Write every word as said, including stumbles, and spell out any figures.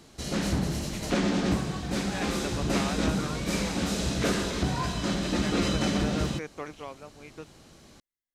थोड़ी प्रॉब्लम हुई तो